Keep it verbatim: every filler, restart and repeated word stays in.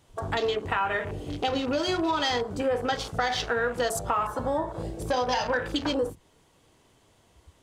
onion powder, and we really want to do as much fresh herbs as possible so that we're keeping the